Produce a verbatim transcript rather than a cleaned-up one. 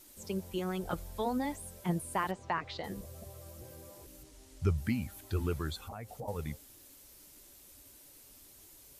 lasting feeling of fullness and satisfaction. The beef delivers high-quality